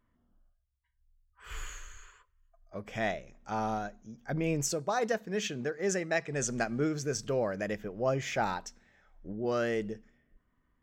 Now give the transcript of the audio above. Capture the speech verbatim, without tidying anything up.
Okay. Uh, I mean, so by definition, there is a mechanism that moves this door that if it was shot would